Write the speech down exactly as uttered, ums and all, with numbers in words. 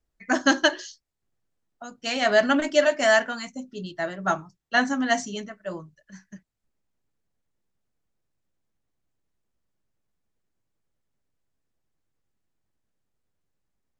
Ok, a ver, no me quiero quedar con esta espinita. A ver, vamos. Lánzame la siguiente pregunta.